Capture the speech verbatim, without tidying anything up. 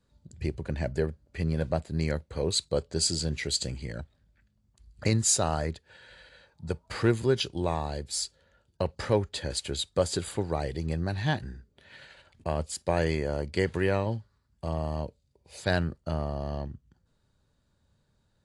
People can have their opinion about the New York Post, but this is interesting here. Inside, the privileged lives of protesters busted for rioting in Manhattan. Uh, it's by uh, Gabrielle uh, Fan, uh,